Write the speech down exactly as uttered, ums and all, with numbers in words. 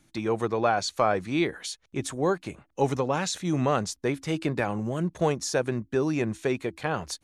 over the last five years. It's working. Over the last few months, they've taken down one point seven billion fake accounts